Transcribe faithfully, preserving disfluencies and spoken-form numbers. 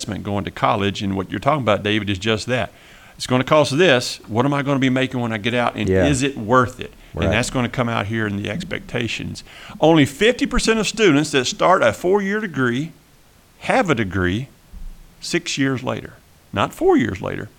going to college, and what you're talking about, David, is just that. It's going to cost this. What am I going to be making when I get out, and yeah. is it worth it? Right. And that's going to come out here in the expectations. Only fifty percent of students that start a four-year degree have a degree six years later. Not four years later,